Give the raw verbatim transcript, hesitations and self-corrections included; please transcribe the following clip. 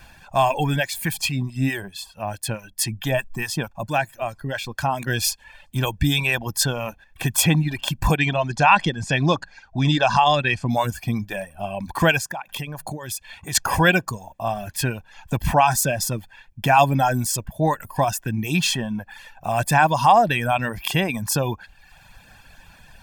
uh, over the next fifteen years uh, to to get this, you know, a black uh, congressional Congress, you know, being able to continue to keep putting it on the docket and saying, look, we need a holiday for Martin Luther King Day. Um, Coretta Scott King, of course, is critical uh, to the process of galvanizing support across the nation uh, to have a holiday in honor of King. And so